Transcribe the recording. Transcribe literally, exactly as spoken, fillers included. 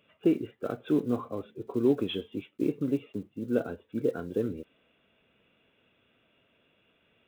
Sie ist dazu noch aus ökologischer Sicht wesentlich sensibler als viele andere Meere.